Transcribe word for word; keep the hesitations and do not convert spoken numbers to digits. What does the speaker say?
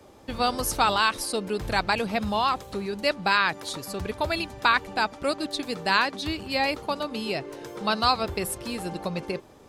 Vamos falar sobre o trabalho remoto e o debate sobre como ele impacta a produtividade e a economia. Uma nova pesquisa do Comitê